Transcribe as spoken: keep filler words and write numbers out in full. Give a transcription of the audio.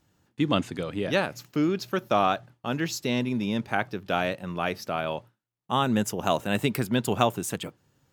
A few months ago, yeah. Yeah, it's Foods for Thought, Understanding the Impact of Diet and Lifestyle on Mental Health. And I think because mental health is such a